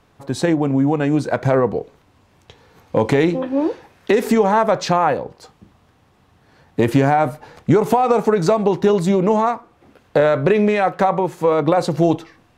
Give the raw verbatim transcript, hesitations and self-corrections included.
to say when we want to use a parable. Okay? Mm-hmm. If you have a child, if you have, your father, for example, tells you, Noha, uh, bring me a cup of uh, glass of water.